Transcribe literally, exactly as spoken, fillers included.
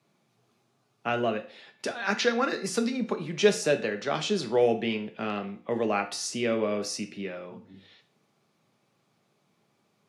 I love it. Actually, I want to, something you put, you just said there, Josh's role being um, overlapped C O O, C P O. Mm-hmm.